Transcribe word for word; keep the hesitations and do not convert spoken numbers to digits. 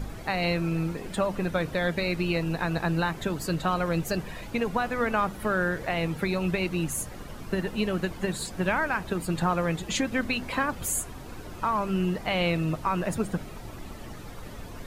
um, talking about their baby and, and, and lactose intolerance, and you know whether or not for um, for young babies that you know that, that that are lactose intolerant, should there be caps on um, on I suppose the